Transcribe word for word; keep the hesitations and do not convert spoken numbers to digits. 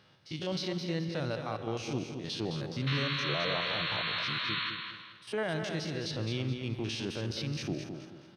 其中先天占了大多数，也是我们今天主要要探讨的疾病。虽然确切的成因并不十分清楚，